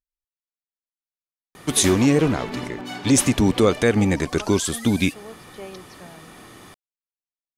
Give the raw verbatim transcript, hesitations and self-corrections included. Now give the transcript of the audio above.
Istruzioni aeronautiche. L'istituto, al termine del percorso studi,